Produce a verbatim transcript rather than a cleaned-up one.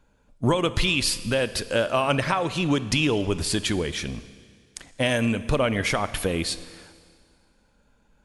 wrote a piece that uh, on how he would deal with the situation, and put on your shocked face,